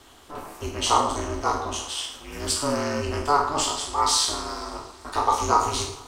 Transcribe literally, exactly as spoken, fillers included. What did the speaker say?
y pensamos de inventar cosas. Y en esto de inventar cosas más uh, capacidad física,